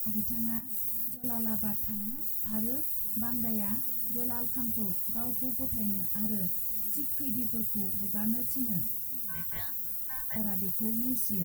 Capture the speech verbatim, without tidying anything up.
बिथाङा जलालाबाद थाङो आरो बान्दाया जलाल खानखौ गावखौ गथायनो आरो सिख खैदीफोरखौ हगारनो थिनो। मानोना सरदारा बेखौ नेवसियो।